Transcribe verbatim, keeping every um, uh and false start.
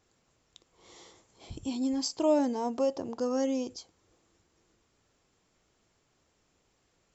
я не настроена об этом говорить